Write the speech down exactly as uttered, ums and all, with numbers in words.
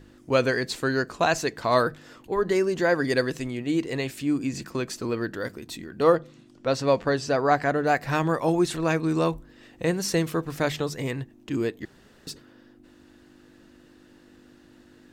Whether it's for your classic car or daily driver, get everything you need in a few easy clicks delivered directly to your door. Best of all, prices at rock auto dot com are always reliably low, and the same for professionals and do-it-yourself.